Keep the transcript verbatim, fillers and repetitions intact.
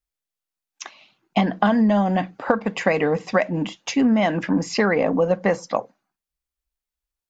An unknown perpetrator threatened two men from Syria with a pistol.